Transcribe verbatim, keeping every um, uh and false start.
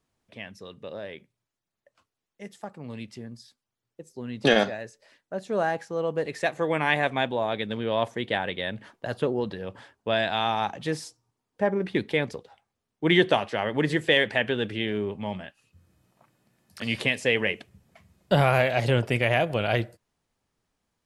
canceled, but like it's fucking Looney Tunes. It's Looney Tunes, yeah. guys. Let's relax a little bit, except for when I have my blog and then we will all freak out again. That's what we'll do. But uh, just Pepe Le Pew canceled. What are your thoughts, Robert? What is your favorite Pepe Le Pew moment? And you can't say rape. Uh, I don't think I have one. I